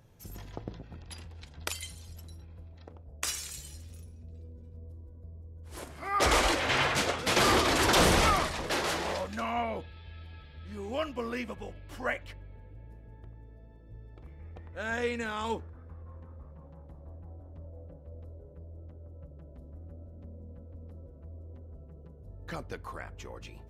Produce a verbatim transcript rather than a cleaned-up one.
Oh no! You unbelievable prick! Hey now! Cut the crap, Georgie.